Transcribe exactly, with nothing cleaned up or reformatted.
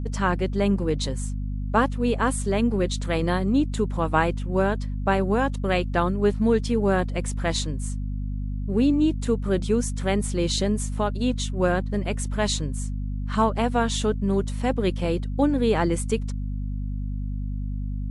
target languages. But we as language trainer need to provide word-by-word breakdown with multi-word expressions. We need to produce translations for each word and expressions. However, should not fabricate unrealistic